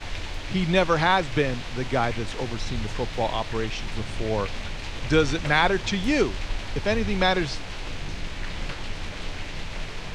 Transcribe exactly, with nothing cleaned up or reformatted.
He never has been the guy that's overseen the football operations before. Does it matter to you? If anything matters